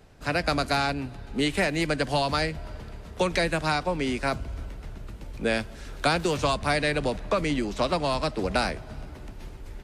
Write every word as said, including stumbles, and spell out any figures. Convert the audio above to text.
คณะกรรมการมีแค่นี้มันจะพอไหมกลไกสภาก็มีครับนะการตรวจสอบภายในระบบก็มีอยู่สตงก็ตรวจได้